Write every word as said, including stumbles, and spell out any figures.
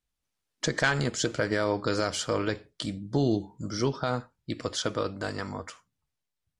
Czekanie przyprawiało go zawsze o lekki ból brzucha i potrzebę oddania moczu.